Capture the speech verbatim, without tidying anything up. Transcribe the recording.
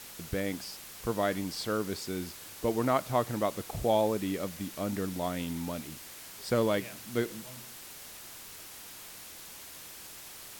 the banks providing services, but we're not talking about the quality of the underlying money. So like yeah. the